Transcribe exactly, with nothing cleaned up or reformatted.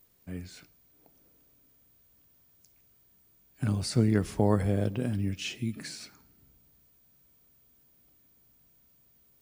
eyes. And also your forehead and your cheeks.